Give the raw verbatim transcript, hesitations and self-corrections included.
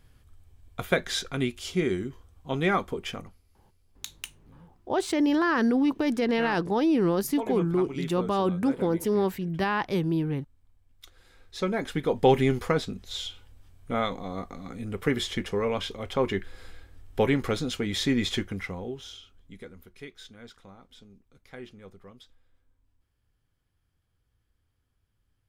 Effects and E Q on the output channel. Ó ṣeni láàánú wípé General Agoyinransi kò lo ìjọba ọdún kan tí wọ́n fi dá ẹ̀mí rẹ̀. So next we got body and presence. Now uh, in the previous tutorial I, I told you body and presence, where you see these two controls, you get them for kicks, snares, claps and occasionally other drums.